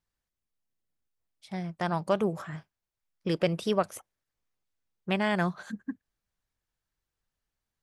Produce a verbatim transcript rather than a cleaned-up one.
ใช่แต่น้องก็ดูค่ะหรือเป็นที่วัคซีนไม่น่าเนาะ